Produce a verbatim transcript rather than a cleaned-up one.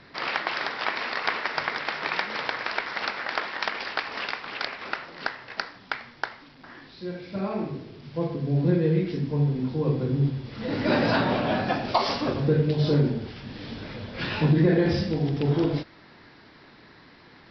Cher Charles, je crois que mon vrai mérite, c'est de prendre le micro après vous. Peut-être mon seul. En tout cas, merci pour vos propos.